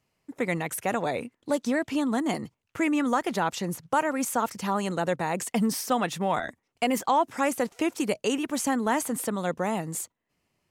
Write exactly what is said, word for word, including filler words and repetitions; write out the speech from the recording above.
for your next getaway, like European linen, premium luggage options, buttery soft Italian leather bags, and so much more. And is all priced at fifty to eighty percent less than similar brands.